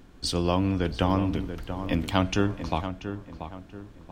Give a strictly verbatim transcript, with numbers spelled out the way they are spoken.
So long the dawn, the encounter clock.